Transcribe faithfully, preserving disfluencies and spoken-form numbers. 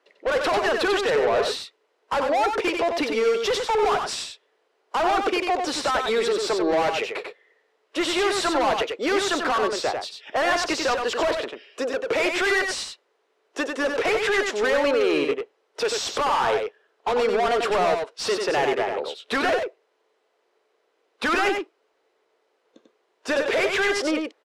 What I told you on Tuesday was, I want people to use, just for once, I want people to start using some logic. Just use some logic, use some common sense, and ask yourself this question. Did the Patriots, did the Patriots really need to spy on the one and twelve Cincinnati Bengals? Do they? Do they? Do the Patriots need